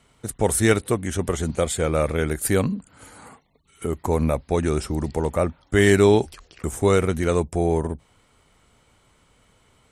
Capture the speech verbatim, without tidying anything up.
Por cierto, quiso presentarse a la reelección eh, con apoyo de su grupo local, pero fue retirado por